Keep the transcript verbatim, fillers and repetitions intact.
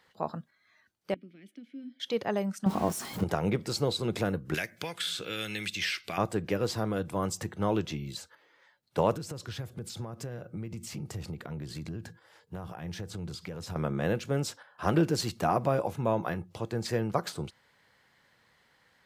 gesprochen. Der Beweis dafür steht allerdings noch aus. Und dann gibt es noch so eine kleine Blackbox, äh, nämlich die Sparte Gerresheimer Advanced Technologies. Dort ist das Geschäft mit smarter Medizintechnik angesiedelt. Nach Einschätzung des Gerresheimer Managements handelt es sich dabei offenbar um einen potenziellen Wachstums.